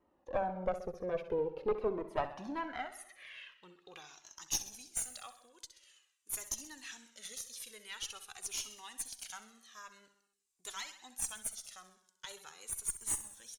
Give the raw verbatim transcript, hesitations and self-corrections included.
ähm, dass du zum Beispiel Knickel mit Sardinen isst und, oder Anchovies sind auch gut. Sardinen haben richtig viele Nährstoffe, also schon neunzig Gramm haben dreiundzwanzig Gramm Eiweiß. Das ist ein